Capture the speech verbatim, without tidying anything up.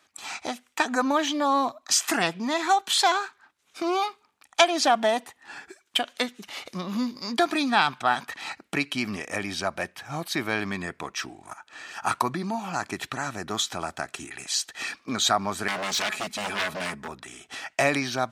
Tak možno stredného psa? Hm? Elizabeth? Čo? Dobrý nápad, prikývne Elizabeth, hoci veľmi nepočúva. Ako by mohla, keď práve dostala taký list. Samozrejme zachytí hlavné body. Elizabeth